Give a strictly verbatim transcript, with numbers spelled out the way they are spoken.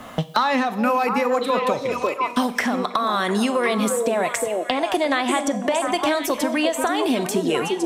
I have no idea what you're talking about. Oh, come on. You were in hysterics. Anakin and I had to beg the council to reassign him to you.